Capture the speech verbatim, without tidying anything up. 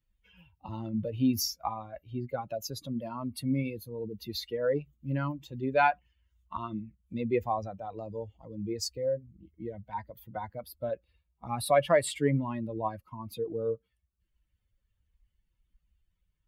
Um, but he's uh, he's got that system down. To me, it's a little bit too scary, you know, to do that. Um, maybe if I was at that level, I wouldn't be as scared. You have backups for backups. But uh, so I try to streamline the live concert where